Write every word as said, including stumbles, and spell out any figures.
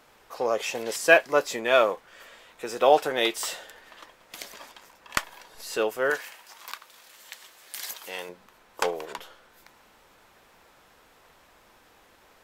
collection. The set lets you know, because it alternates silver and gold.